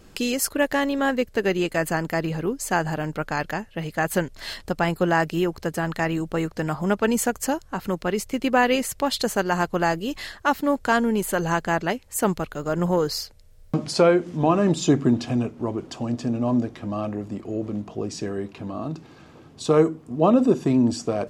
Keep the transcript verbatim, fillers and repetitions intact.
कि यस कुराकानीमा व्यक्त गरिएका जानकारीहरू साधारण प्रकारका रहेका छन्। तपाईंको लागि उक्त जानकारी उपयुक्त नहुन पनि सक्छ। आफ्नो परिस्थितिबारे स्पष्ट सल्लाहको लागि आफ्नो कानूनी सल्लाहकारलाई सम्पर्क गर्नुहोस्। So, my name's Superintendent Robert Toynton and I'm the commander of the Auburn Police Area Command. So, one of the things that